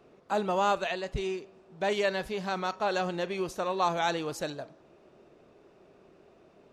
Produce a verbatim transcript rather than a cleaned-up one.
المواضع التي بين فيها ما قاله النبي صلى الله عليه وسلم.